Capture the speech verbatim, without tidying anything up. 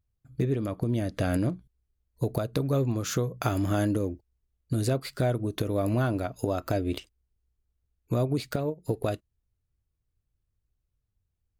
bibiri makumi ataano okwate ogwa bumosho aha muhanda ogu nooza kuhika aha ruguuto rwa Mwanga owa kabiri. Waguhikaho okwate